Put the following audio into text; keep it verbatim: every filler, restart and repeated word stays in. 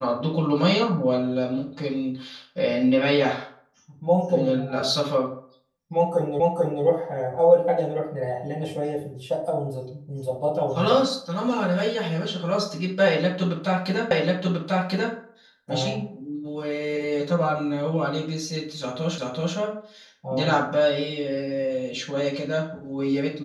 نقضيه كله مية ولا ممكن آه، نريح ممكن في السفر؟ ممكن ممكن نروح، أول حاجة نروح نريح لنا شوية في الشقة ونظ- ونظبطها وننام. خلاص طالما هنريح يا باشا، خلاص تجيب بقى اللابتوب بتاعك كده، اللابتوب بتاعك كده ماشي. اه. وطبعا هو عليه بيس تسعتاشر تسعتاشر. اه. نلعب بقى ايه آه، شوية كده، ويا ريت